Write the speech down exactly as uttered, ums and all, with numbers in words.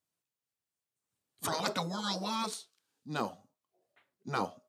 For what the world was? No. No.